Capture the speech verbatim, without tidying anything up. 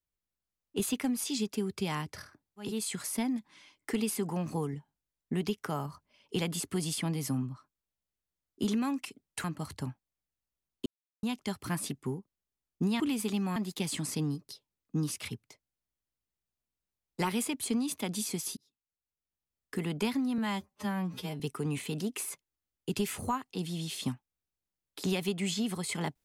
Et c'est comme si j'étais au théâtre, voyez sur scène que les seconds rôles, le décor et la disposition des ombres. Il manque tout important. Ni acteurs principaux, ni tous les éléments d'indication scénique, ni script. La réceptionniste a dit ceci, que le dernier matin qu'avait connu Félix était froid et vivifiant, qu'il y avait du givre sur la